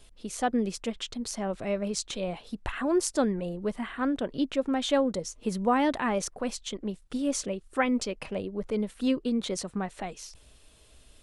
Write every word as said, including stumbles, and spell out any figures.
He suddenly stretched himself over his chair. He pounced on me with a hand on each of my shoulders. His wild eyes questioned me fiercely, frantically, within a few inches of my face.